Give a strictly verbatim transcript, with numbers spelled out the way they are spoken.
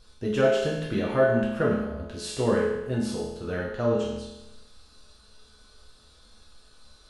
They judged him to be a hardened criminal and his story an insult to their intelligence.